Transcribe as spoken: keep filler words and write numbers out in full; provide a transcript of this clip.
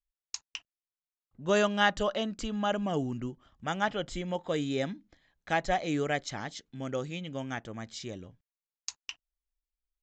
Goyo ng'ato en tim mar mahundu ma ng'ato timo koyiem kata e yor achach mondo ohinygo ng'at machielo.